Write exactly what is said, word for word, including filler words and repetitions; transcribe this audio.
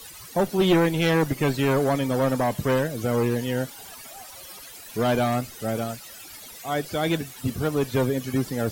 Hopefully you're in here because you're wanting to learn about prayer. Is that why you're in here? Right on, right on. All right, so I get the privilege of introducing our